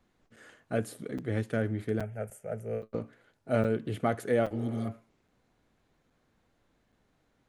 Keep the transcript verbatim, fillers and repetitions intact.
als wäre ich da irgendwie fehl am Platz. Also äh, ich mag es eher ohne.